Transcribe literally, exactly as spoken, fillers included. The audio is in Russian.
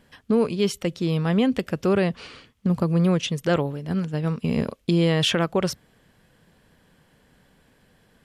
Ну, есть такие моменты, которые, ну, как бы не очень здоровые, да, назовем, и, и широко распространены.